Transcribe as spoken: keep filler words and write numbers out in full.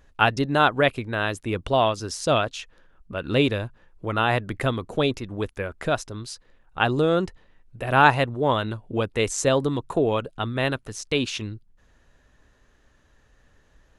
I did not recognize the applause as such, but later, when I had become acquainted with their customs, I learned that I had won what they seldom accord a manifestation